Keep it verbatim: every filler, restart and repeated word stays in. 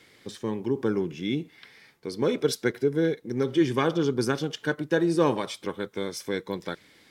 swoją grupę ludzi, to z mojej perspektywy no gdzieś ważne, żeby zacząć kapitalizować trochę te swoje kontakty.